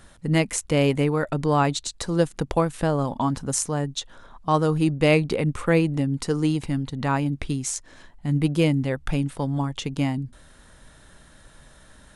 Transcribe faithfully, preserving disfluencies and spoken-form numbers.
The next day they were obliged to lift the poor fellow onto the sledge, although he begged and prayed them to leave him to die in peace and begin their painful march again.